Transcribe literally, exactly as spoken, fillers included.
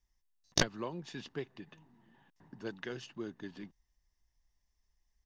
have long suspected that ghost workers